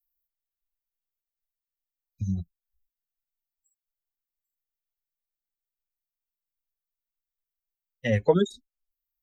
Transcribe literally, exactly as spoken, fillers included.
Hum. É, como eu,